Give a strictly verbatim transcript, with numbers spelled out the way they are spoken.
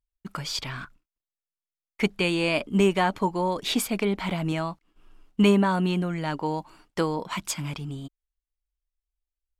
것이라. 그때에 내가 보고 희색을 바라며 내 마음이 놀라고 또 화창하리니